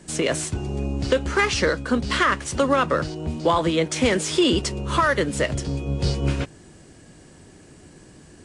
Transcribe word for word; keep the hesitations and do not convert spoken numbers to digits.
The pressure compacts the rubber, while the intense heat hardens it.